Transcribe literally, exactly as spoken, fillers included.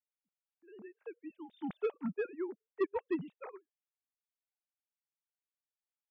Les très puissants censeurs impériaux est porté disparu.